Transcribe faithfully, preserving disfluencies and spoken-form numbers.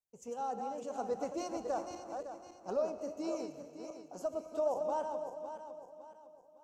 יצירה האדירים שלך, ותטיב איתה. הלא אם תטיב, עזוב אותו, מה אתה?